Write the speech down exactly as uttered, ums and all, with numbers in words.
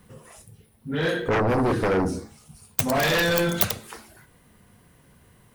Nee. Warum nicht, Hans? Weil